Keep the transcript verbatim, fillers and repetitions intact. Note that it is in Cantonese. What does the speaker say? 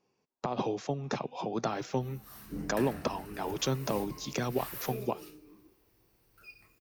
八號風球好大風，九龍塘牛津道依家橫風橫